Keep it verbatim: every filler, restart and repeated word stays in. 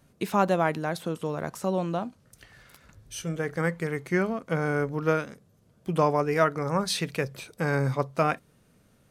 ifade verdiler sözlü olarak salonda. Şunu da eklemek gerekiyor. Ee, burada bu davada yargılanan şirket. Ee, hatta